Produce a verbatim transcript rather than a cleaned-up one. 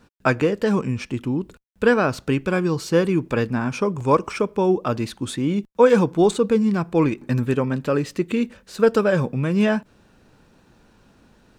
a Goetheho inštitút pre vás pripravil sériu prednášok, workshopov a diskusí o jeho pôsobení na poli environmentalistiky, svetového umenia